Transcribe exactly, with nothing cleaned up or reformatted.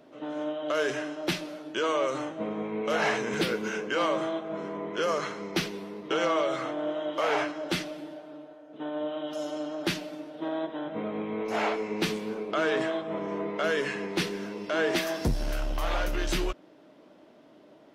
Hey, yeah, hey, yeah, yeah, yeah, hey. Hey, hey, hey.